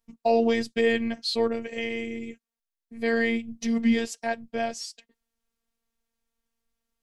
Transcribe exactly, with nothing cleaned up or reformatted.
always been sort of a very dubious at best